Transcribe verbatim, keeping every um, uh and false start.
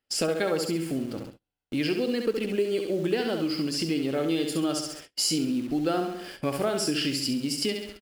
сорока восьми фунтов. Ежегодное потребление угля на душу населения равняется у нас семи пудам, во Франции шестидесяти,